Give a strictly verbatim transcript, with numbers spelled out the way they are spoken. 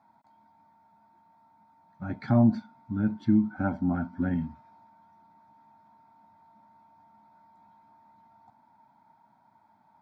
I can't let you have my plane.